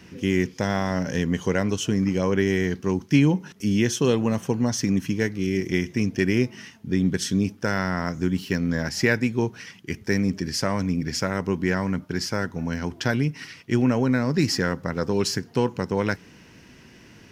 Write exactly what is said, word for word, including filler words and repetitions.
que está eh, mejorando sus indicadores productivos, y eso de alguna forma significa que este interés de inversionistas de origen asiático estén interesados en ingresar a la propiedad de una empresa como es Australis. Es una buena noticia para todo el sector, para todas las